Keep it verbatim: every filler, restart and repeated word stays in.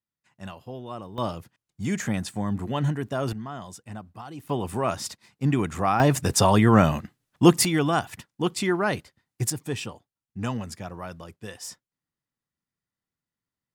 and a whole lot of love, you transformed one hundred thousand miles and a body full of rust into a drive that's all your own. Look to your left. Look to your right. It's official. No one's got a ride like this.